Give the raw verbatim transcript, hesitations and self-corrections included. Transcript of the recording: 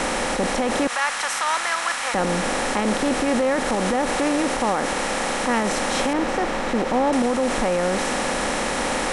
would take you back to Sawmill with him, and keep you there till death do you part, as chanceth to all mortal pairs.